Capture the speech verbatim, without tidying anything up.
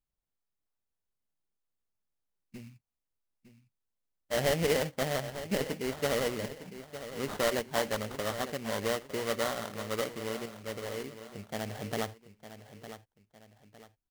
لسه هقول لك لسه هقول لك حاجه. انا صراحه موضوع الكوره ده انا بدات بالي من بدري قوي. كنت انا بحب العب كنت انا بحب العب كنت انا بحب العب